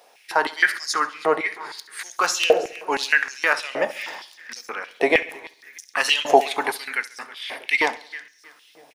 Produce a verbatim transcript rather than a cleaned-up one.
सारी वेव कहाँ से ओरिजिनेट हो रही है, फोकस से ओरिजिनेट हो रही है, ऐसा हमें लग रहा है। ठीक है, ऐसे हम फोकस को डिफाइन करते हैं। ठीक है,